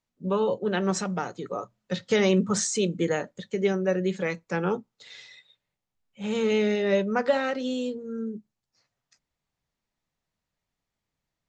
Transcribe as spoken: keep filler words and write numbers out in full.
boh, un anno sabbatico, perché è impossibile, perché devo andare di fretta, no? E magari mh,